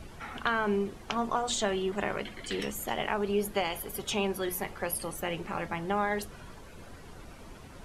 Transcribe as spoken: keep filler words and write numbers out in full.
Um, I'll, I'll show you what I would do to set it. I would use this. It's a translucent crystal setting powder by NARS.